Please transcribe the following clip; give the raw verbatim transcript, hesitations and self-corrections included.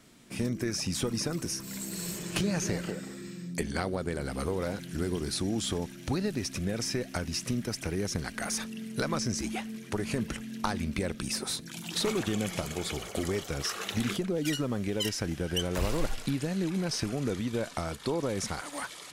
Gentes y suavizantes. ¿Qué hacer? El agua de la lavadora, luego de su uso, puede destinarse a distintas tareas en la casa. La más sencilla, por ejemplo, a limpiar pisos. Solo llena tambos o cubetas, dirigiendo a ellos la manguera de salida de la lavadora y dale una segunda vida a toda esa agua.